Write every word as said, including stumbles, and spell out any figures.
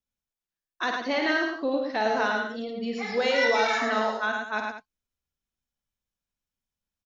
A tenant who held on in this way was known as a